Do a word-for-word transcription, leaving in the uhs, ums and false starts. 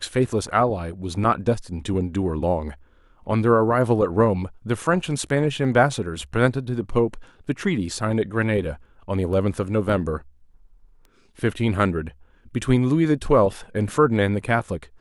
faithless ally was not destined to endure long. On their arrival at Rome, the French and Spanish ambassadors presented to the Pope the treaty signed at Granada on the eleventh of November, fifteen hundred, between Louis the Twelfth and Ferdinand the Catholic,